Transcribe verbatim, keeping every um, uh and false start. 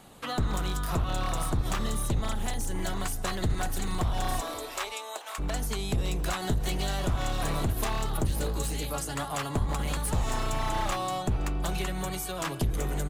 That money cost hundreds in my hands and I'ma spend them out tomorrow. Hating with no best, you ain't got nothing at all. I'm on the fall, I'm just a goose if I stand all of my money tall. I'm getting money so I'ma keep proving them